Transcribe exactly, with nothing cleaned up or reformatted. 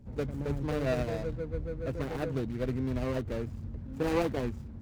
That's my, uh, that's my ad lib. You gotta give me an alright, guys. Say alright, guys.